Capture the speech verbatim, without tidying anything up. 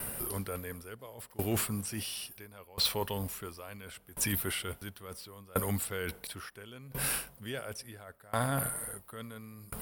Unternehmen selber aufgerufen, sich den Herausforderungen für seine spezifische Situation, sein Umfeld zu stellen. Wir als I H K können